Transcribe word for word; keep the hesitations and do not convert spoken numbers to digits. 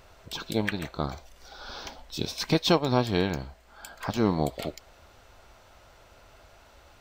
찾기가 힘드니까. 이제 스케치업은 사실 아주 뭐 고,